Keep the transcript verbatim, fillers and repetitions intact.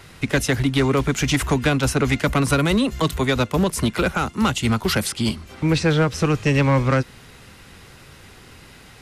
W kwalifikacjach Ligi Europy przeciwko Gandżasarowi Kapan z Armenii odpowiada pomocnik Lecha Maciej Makuszewski. Myślę, że absolutnie nie ma brać